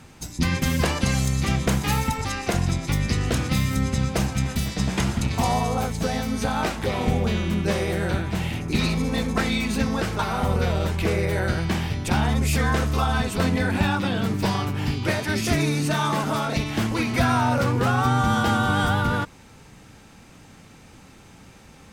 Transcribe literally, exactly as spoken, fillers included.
All our friends are going there, eating and breezing without a care. Time sure flies when you're having fun. Get your shades out, honey, we gotta run.